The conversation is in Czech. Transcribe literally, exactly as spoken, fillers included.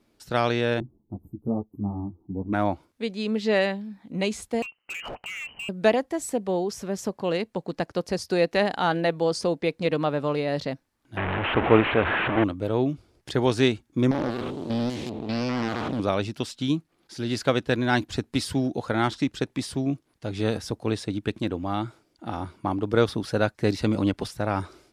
Austrálie, například na Borneo. Vidím, že nejste... Berete sebou své sokoly, pokud takto cestujete, a nebo jsou pěkně doma ve voliéře? Ne, sokoly se sebou neberou. Převozy mimo záležitostí z hlediska veterinárních předpisů, ochranářských předpisů, takže sokoly sedí pěkně doma a mám dobrého souseda, který se mi o ně postará.